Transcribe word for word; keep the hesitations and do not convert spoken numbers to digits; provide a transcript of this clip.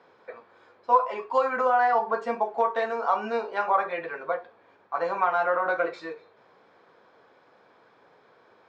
So Eelco വിടുവാണെങ്കിൽ ഒഗ്ബച്ചൻ പൊക്കോട്ടേന്ന് അന്ന് ഞാൻ കുറെ കേട്ടിട്ടുണ്ട്. ബട്ട് അദ്ദേഹം മണാലോടെ കളിച്ച്